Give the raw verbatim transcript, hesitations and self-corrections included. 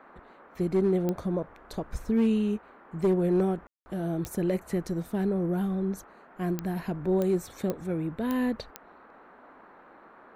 They didn't even come up top three. They were not um, selected to the final rounds, and that her boys felt very bad.